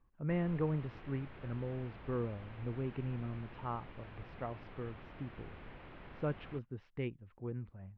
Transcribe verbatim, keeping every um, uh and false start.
A man going to sleep in a mole's burrow and awakening on the top of the Strasbourg steeple. Such was the state of Gwynplaine.